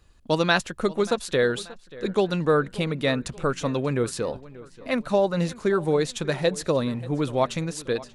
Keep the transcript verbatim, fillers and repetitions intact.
While the master cook was upstairs, the golden bird came again to perch on the windowsill, and called in his clear voice to the head scullion who was watching the spit,